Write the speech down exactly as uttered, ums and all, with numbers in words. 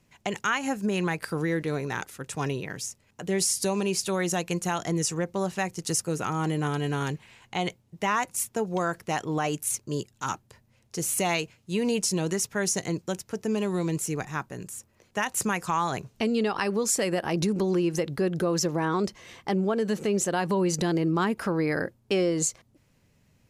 And I have made my career doing that for twenty years. There's so many stories I can tell, and this ripple effect, it just goes on and on and on. And that's the work that lights me up, to say, you need to know this person, and let's put them in a room and see what happens. That's my calling. And, you know, I will say that I do believe that good goes around. And one of the things that I've always done in my career is